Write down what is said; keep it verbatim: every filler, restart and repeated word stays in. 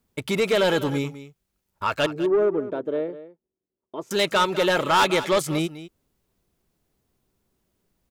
हें कितें केलां रे तुमी? हाका निवळ म्हणटात रे? असलें काम केल्यार राग येतलोच न्ही?